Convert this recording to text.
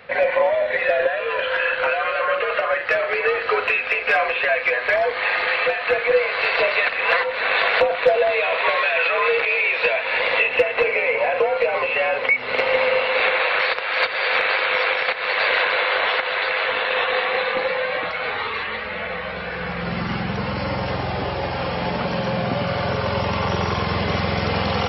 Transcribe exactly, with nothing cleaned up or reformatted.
Le pont et la neige. Alors la moto, ça va être terminé ce côté-ci, Pierre-Michel Guessel. dix-sept degrés ici, Saint-Gatineau. Pas de soleil en ce moment, journée grise. dix-sept degrés. À toi, Pierre-Michel.